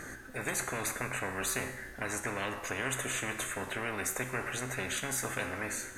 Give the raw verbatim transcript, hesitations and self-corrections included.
This caused controversy, as it allowed players to shoot photorealistic representations of enemies.